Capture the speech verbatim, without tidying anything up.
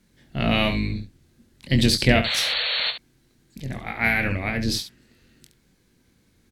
um, and just kept, you know, I, I don't know, I just,